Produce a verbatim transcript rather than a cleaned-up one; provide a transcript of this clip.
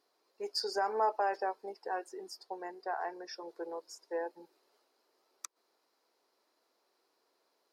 Die Zusammenarbeit darf nicht als Instrument der Einmischung benutzt werden.